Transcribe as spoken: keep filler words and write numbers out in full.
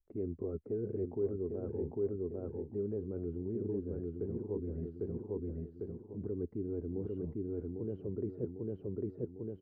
Tiempo aquel recuerdo vago, recuerdo vago de unas manos muy rudas, pero jóvenes, pero jóvenes, pero un prometido hermoso, prometido hermoso, una sonrisa, una sonrisa, una